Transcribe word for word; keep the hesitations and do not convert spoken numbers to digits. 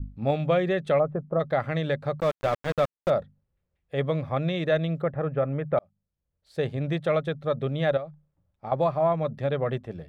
ମୁମ୍ବାଇରେ ଚଳଚ୍ଚିତ୍ର କାହାଣୀ ଲେଖକ ଜାଭେଦ୍ ଅଖ୍ତର୍ ଏବଂ ହନି ଇରାନୀଙ୍କ ଠାରୁ ଜନ୍ମିତ ସେ ହିନ୍ଦୀ ଚଳଚ୍ଚିତ୍ର ଦୁନିଆର ଆବହାୱା ମଧ୍ୟରେ ବଢ଼ିଥିଲେ ।